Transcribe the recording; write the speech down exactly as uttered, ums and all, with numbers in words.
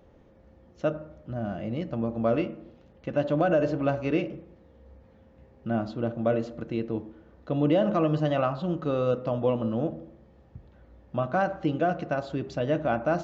Set. Nah, ini tombol kembali. Kita coba dari sebelah kiri. Nah, sudah kembali seperti itu. Kemudian kalau misalnya langsung ke tombol menu, maka tinggal kita swipe saja ke atas